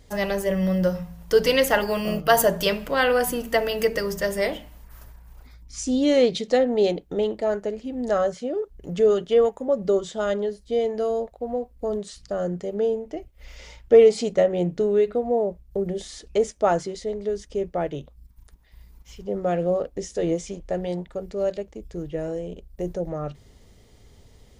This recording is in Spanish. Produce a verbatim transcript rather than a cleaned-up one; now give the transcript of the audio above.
ganas del mundo. ¿Tú tienes algún pasatiempo, algo así también que te gusta hacer? Sí, de hecho también me encanta el gimnasio. Yo llevo como dos años yendo como constantemente, pero sí también tuve como unos espacios en los que paré. Sin embargo, estoy así también con toda la actitud ya de, de tomar.